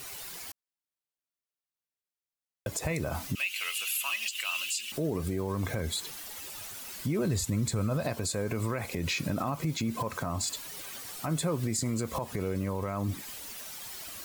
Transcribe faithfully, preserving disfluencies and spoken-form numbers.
A tailor, maker of the finest garments in all of the Aurum Coast. You are listening to another episode of Wreckage, an R P G podcast. I'm told these things are popular in your realm.